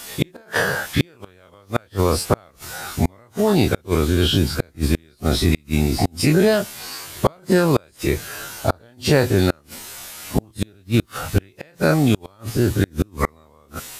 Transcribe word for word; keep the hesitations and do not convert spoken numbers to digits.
Итак, первая обозначила старт в марафоне, который завершится, как известно, в середине сентября. Партия власти, окончательно утвердив при этом нюансы предвыборного